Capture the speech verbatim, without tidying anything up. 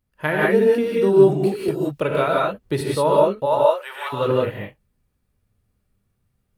Handgun के दो मुख्य उपप्रकार पिस्तौल और रिवॉल्वर हैं।